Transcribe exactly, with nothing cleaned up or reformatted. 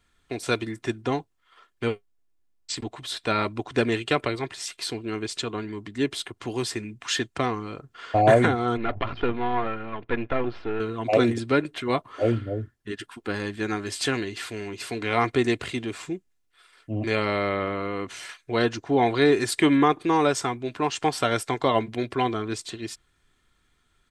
responsabilité dedans, mais aussi beaucoup parce que tu as beaucoup d'Américains, par exemple, ici, qui sont venus investir dans l'immobilier, puisque pour eux, c'est une bouchée de pain, euh, Ah oui, un appartement euh, en penthouse euh, en ah plein oui, Lisbonne, tu vois. ah oui, ah oui. Et du coup, bah, ils viennent investir, mais ils font, ils font grimper les prix de fou. Mm. Mais euh, pff, ouais, du coup, en vrai, est-ce que maintenant, là, c'est un bon plan? Je pense que ça reste encore un bon plan d'investir ici.